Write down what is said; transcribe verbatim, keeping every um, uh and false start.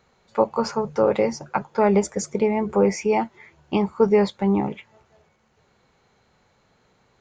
Pocos autores actuales que escriben poesía en judeoespañol.